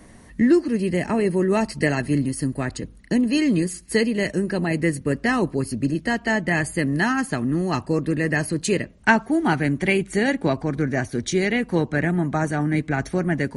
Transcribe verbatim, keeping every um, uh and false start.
Lucrurile au evoluat de la Vilnius încoace. În Vilnius, țările încă mai dezbăteau posibilitatea de a semna sau nu acordurile de asociere. Acum avem trei țări cu acorduri de asociere, cooperăm în baza unei platforme de